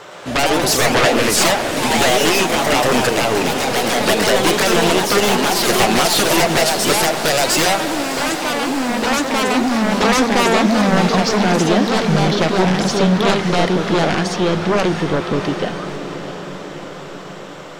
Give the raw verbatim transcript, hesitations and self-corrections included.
baru sepak bola Indonesia dari tahun ke tahun, dan jadikan momentum kita masuk lima belas besar Piala Asia. Lawan Australia, Indonesia pun tersingkir dari Piala Asia dua ribu dua puluh tiga.